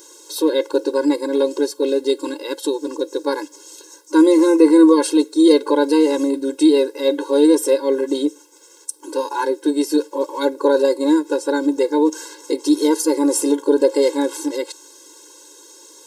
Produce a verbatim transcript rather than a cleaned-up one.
So add করতে পারেন। এখানে লং প্রেস করলে যে কোনো অ্যাপস ওপেন করতে পারেন। তো আমি এখানে দেখে নেব আসলে কি অ্যাড করা যায়। আমি দুটি অ্যাড হয়ে গেছে অলরেডি, তো আরেকটু কিছু অ্যাড করা যায় কিনা। তাছাড়া আমি দেখাবো একটি অ্যাপস এখানে সিলেক্ট করে দেখাই। এখানে